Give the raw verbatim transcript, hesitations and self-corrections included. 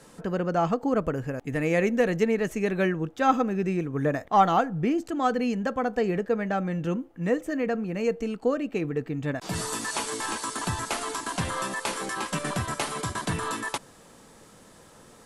வருவதாக கூறப்படுகிறது. இதனை அறிந்த ரஜினி ரசிகர்கள் உற்சாக மிகுதியில் உள்ளனர். ஆனால் பீஸ்ட் மாதிரி இந்த படத்தை எடுக்க வேண்டாம் என்றும் நெல்சனிடம் இணையத்தில் கோரிக்கை விடுக்கின்றனர்.